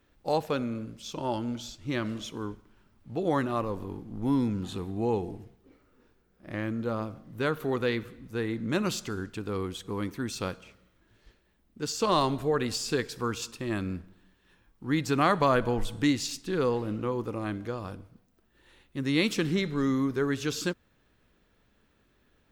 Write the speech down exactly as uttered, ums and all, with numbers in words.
Often songs, hymns were born out of the wombs of woe. And uh, therefore they they minister to those going through such. The Psalm forty-six, verse ten, reads in our Bibles, "Be still and know that I am God." In the ancient Hebrew, there is just simply